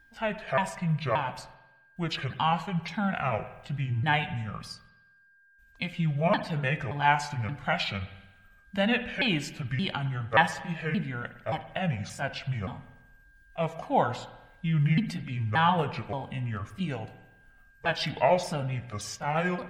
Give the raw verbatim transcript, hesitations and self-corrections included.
multitasking jobs, which can often turn out to be nightmares. If you want to make a lasting impression, then it pays to be on your best behavior at any such meal. Of course, you need to be knowledgeable in your field, but you also need the style